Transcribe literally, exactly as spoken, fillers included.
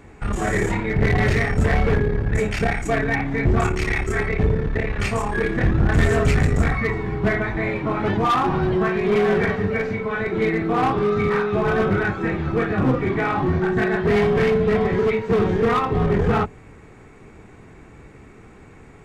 But if you get it that rapid, think back, relax and talk that rapid. They can fall with it, I know that rapid. Write my name on the wall, money in the rest because she wanna get involved. She hop on the blessing with the hookah y'all. I said I think, think, think that shit so strong, it's up.